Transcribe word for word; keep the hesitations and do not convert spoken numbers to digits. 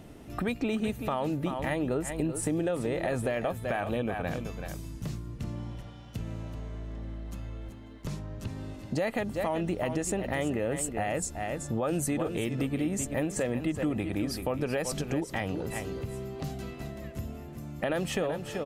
Quickly he found the angles in similar way as that of parallelogram. Jack had found the adjacent angles as one hundred eight degrees and seventy-two degrees for the rest two angles. And I'm sure